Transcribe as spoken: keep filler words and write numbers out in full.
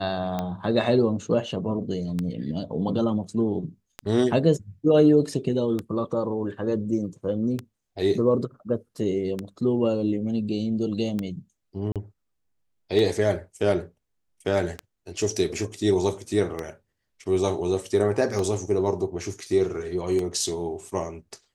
آه حاجة حلوة مش وحشة برضه يعني، م- ومجالها مطلوب. امم. حاجة زي اليو اي يو اكس كده والفلاتر والحاجات دي، انت فاهمني. دي حقيقة. برضه حاجات مطلوبة اليومين الجايين دول جامد. امم. حقيقة فعلا فعلا فعلا. انا شفت بشوف كتير وظائف كتير. شوف وظائف وظائف كتير، انا متابع وظائف كده برضو، بشوف كتير يو اي يو اكس وفرونت.